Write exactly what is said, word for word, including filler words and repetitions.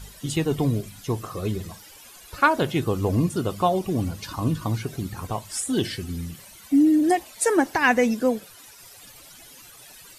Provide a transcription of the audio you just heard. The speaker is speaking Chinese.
一些的动物就可以了。它的这个笼子的高度呢，常常是可以达到四十厘米。嗯，那这么大的一个